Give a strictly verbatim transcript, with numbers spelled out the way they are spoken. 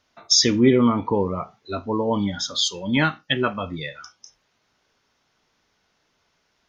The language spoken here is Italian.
Seguirono ancora la Polonia-Sassonia e la Baviera.